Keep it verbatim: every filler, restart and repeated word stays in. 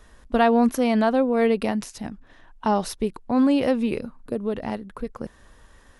But I won't say another word against him. I'll speak only of you," Goodwood added quickly.